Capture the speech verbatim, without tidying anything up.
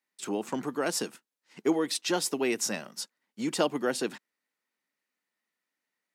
tool from Progressive. It works just the way it sounds. You tell Progressive